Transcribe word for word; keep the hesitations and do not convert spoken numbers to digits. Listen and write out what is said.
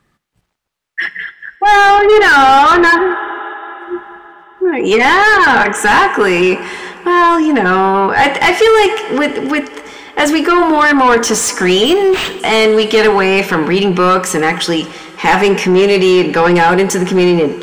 Well, you know, not. Yeah, exactly. Well, you know, I, I feel like with with as we go more and more to screens and we get away from reading books and actually having community and going out into the community and